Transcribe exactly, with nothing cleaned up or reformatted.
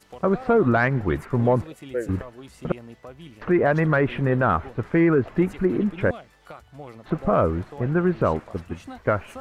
I was so languid from wanting food. The animation enough to feel as deeply interested, suppose, in the results of the discussion.